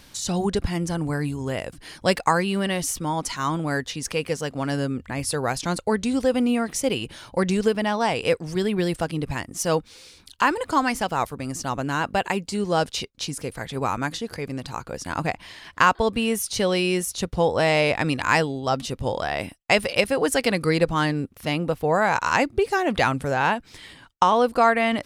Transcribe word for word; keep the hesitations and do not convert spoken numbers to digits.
so depends on where you live. Like, are you in a small town where Cheesecake is like one of the nicer restaurants? Or do you live in New York City? Or do you live in L A? It really, really fucking depends. So I'm going to call myself out for being a snob on that, but I do love che- Cheesecake Factory. Wow, I'm actually craving the tacos now. Okay. Applebee's, Chili's, Chipotle. I mean, I love Chipotle. If, if it was like an agreed upon thing before, I'd be kind of down for that. Olive Garden,